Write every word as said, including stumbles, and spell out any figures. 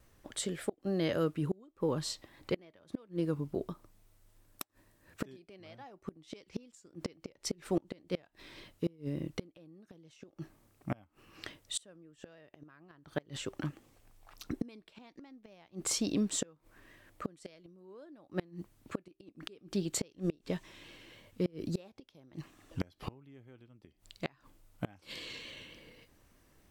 Og telefonen er oppe i hovedet på os. Den er der også, når den ligger på bordet. Fordi det, den er der jo potentielt hele tiden, den der telefon, den der, øh, den anden relation. Ja. Som jo så er mange andre relationer. Men kan man være intim så på en særlig måde, når man på det gennem digitale medier? Øh, ja, det kan man. Lad os prøve lige at høre lidt om det. Ja. ja.